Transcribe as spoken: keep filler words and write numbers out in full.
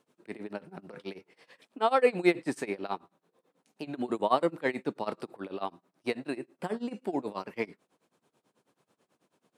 பிரிவினர் நண்பர்களே, நாளை முயற்சி செய்யலாம், இன்னும் ஒரு வாரம் கழித்து பார்த்து கொள்ளலாம் என்று தள்ளி போடுவார்கள்.